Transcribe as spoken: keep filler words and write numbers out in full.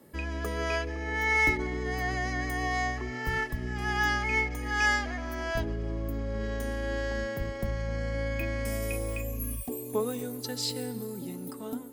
我用这些目眼光